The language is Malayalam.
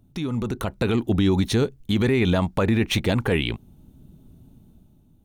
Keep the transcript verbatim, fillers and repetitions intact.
ഇരുപത്തിയൊൻപത് കട്ടകൾ ഉപയോഗിച്ച് ഇവരെയെല്ലാം പരിരക്ഷിക്കാൻ കഴിയും.